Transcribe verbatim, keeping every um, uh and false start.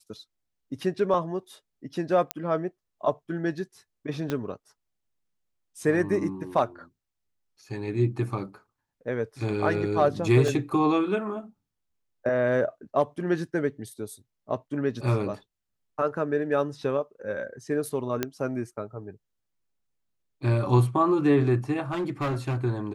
İkinci Mahmut, ikinci Abdülhamit, Abdülmecit, beşinci Murat. Senedi Hmm, ittifak. Senedi ittifak. Evet. Hangi Ee, padişah C dönemi? şıkkı olabilir mi? Ee, Abdülmecit demek mi istiyorsun? Abdülmecit var. Evet. Kankam benim yanlış cevap. Ee, senin sorunu alayım. Sendeyiz kankam benim. Ee, Osmanlı Devleti hangi padişah döneminde